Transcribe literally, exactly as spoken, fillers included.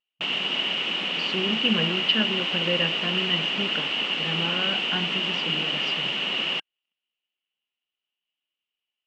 Su última lucha vio perder a Tamina Snuka, ganada antes de su liberación.